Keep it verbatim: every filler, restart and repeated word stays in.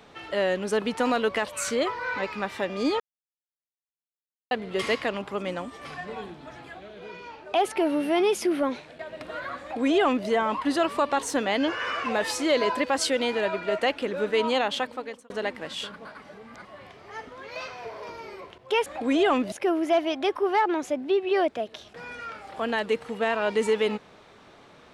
Euh, nous habitons dans le quartier avec ma famille. La bibliothèque en nous promenant. Est-ce que vous venez souvent? Oui, on vient plusieurs fois par semaine. Ma fille, elle est très passionnée de la bibliothèque. Elle veut venir à chaque fois qu'elle sort de la crèche. Qu'est-ce oui, on... que vous avez découvert dans cette bibliothèque? On a découvert des événements.